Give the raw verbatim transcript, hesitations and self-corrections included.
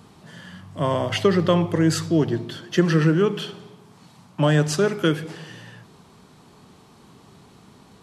Что же там происходит? Чем же живет моя церковь?